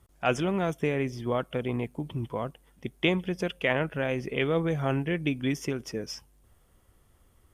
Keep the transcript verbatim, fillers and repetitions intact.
As long as there is water in a cooking pot, the temperature cannot rise above a hundred degrees Celsius.